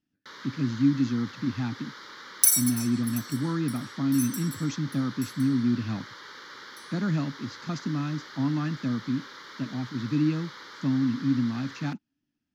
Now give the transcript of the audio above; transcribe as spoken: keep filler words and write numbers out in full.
because you deserve to be happy. And now you don't have to worry about finding an in-person therapist near you to help. BetterHelp is customized online therapy that offers video, phone, and even live chat